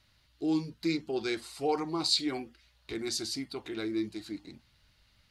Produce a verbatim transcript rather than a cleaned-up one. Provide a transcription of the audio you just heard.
un tipo de formación que necesito que la identifiquen.